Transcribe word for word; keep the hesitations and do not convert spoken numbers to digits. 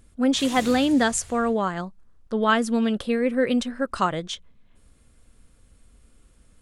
When she had lain thus for a while, the wise woman carried her into her cottage,